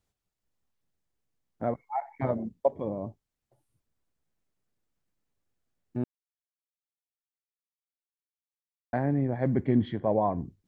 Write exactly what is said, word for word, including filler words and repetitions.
أنا بعرفها بفترة. يعني بحب كنشي طبعا.